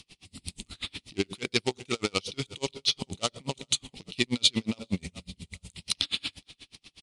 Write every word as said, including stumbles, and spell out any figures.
Ég vil hvetja fólk til að vera stuttótt og gagnnótt og kynna sig með nafni.